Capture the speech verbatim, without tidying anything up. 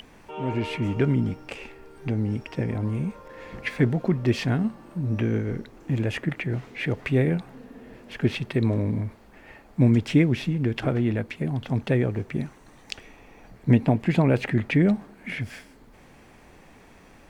Moi, je suis Dominique, Dominique Tavernier. Je fais beaucoup de dessins de, et de la sculpture sur pierre, parce que c'était mon, mon métier aussi, de travailler la pierre en tant que tailleur de pierre. M'étant plus dans la sculpture, je,